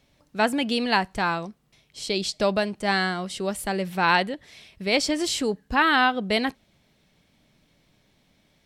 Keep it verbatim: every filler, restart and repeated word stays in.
ואז מגיעים לאתר שאשתו בנתה או שהוא עשה לבד, ויש איזשהו פער בין